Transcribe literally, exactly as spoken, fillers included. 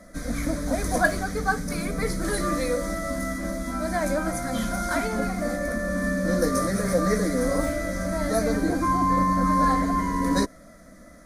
अरे बहुत दिनों के बाद पेड़ पे झूला झूल रही हो, मजा आ गया बचा। अरे नहीं लगे नहीं लगे नहीं लगे क्या कर रही हो?